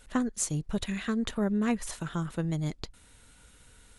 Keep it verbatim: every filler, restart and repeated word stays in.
Fancy put her hand to her mouth for half a minute.